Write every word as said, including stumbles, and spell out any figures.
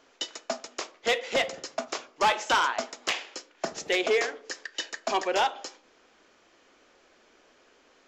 Hip, hip, right side. Stay here, pump it up.